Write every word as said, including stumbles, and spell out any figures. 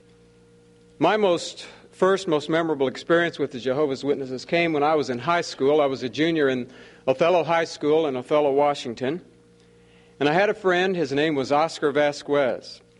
My most first, most memorable experience with the Jehovah's Witnesses came when I was in high school. I was a junior in Othello High School in Othello, Washington. And I had a friend, his name was Oscar Vasquez.